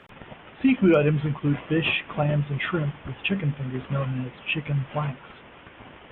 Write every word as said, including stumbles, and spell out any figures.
Seafood items include fish, clams, and shrimp, with chicken fingers known as chicken flanks.